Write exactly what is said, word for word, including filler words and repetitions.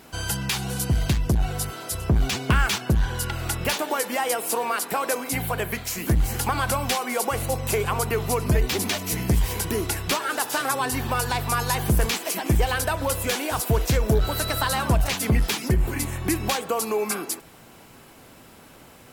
Boy, be I throw my tell them we in for the victory. Mama, don't worry, your boy's okay. I'm on the road making history. They don't understand how I live my life. My life is a mystery. Yalanda was your near for Chewo. These boys don't know me.